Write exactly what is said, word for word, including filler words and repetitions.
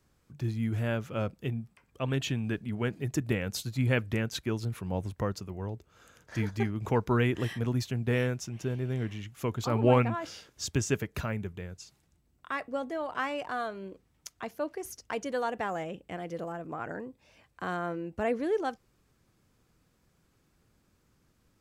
did you have, uh, and I'll mention that you went into dance. Did you have dance skills in from all those parts of the world? Do you, do you incorporate like Middle Eastern dance into anything, or did you focus on oh one gosh. specific kind of dance? I, well, no, I, um, I focused, I did a lot of ballet and I did a lot of modern, um, but I really loved